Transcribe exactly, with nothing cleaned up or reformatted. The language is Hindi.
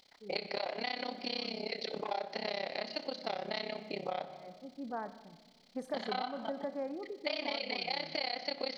एक नैनो की जो बात है, ऐसे कुछ था, नैनो की बात ऐसे की बात है। किसका? शुभम मुद्दल का कह रही हो? नहीं नहीं नहीं, ऐसे ऐसे कोई